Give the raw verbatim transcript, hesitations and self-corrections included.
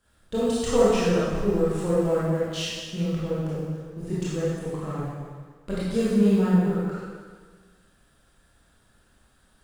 Don't torture a poor, forlorn wretch, he implored them with a dreadful cry, but give me my work.